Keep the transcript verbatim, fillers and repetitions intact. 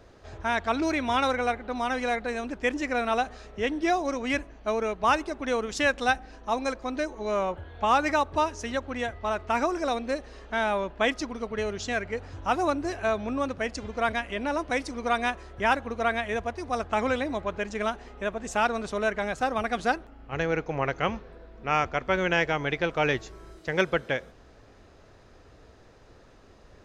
கல்லூரி மாணவர்களாக இருக்கட்டும் மாணவிகளாக இருக்கட்டும் இதை வந்து தெரிஞ்சுக்கிறதுனால எங்கேயோ ஒரு உயிர் ஒரு பாதிக்கக்கூடிய ஒரு விஷயத்தில் அவங்களுக்கு வந்து பாதுகாப்பாக செய்யக்கூடிய பல தகவல்களை வந்து பயிற்சி கொடுக்கக்கூடிய ஒரு விஷயம் இருக்குது. அதை வந்து முன் வந்து பயிற்சி கொடுக்குறாங்க. என்னெல்லாம் பயிற்சி கொடுக்குறாங்க, யார் கொடுக்குறாங்க, இதை பற்றி பல தகவல்களையும் இப்போ தெரிஞ்சுக்கலாம். இதை பற்றி சார் வந்து சொல்ல இருக்காங்க. சார் வணக்கம் சார். அனைவருக்கும் வணக்கம். நான் கற்பக விநாயகா மெடிக்கல் காலேஜ் செங்கல்பட்டு